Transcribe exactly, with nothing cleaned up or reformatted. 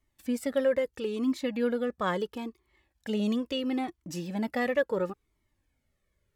ഓഫീസുകളുടെ ക്ലീനിംഗ് ഷെഡ്യൂളുകൾ പാലിക്കാൻ ക്ലീനിംഗ് ടീമിന് ജീവനക്കാരുടെ കുറവുണ്ട്.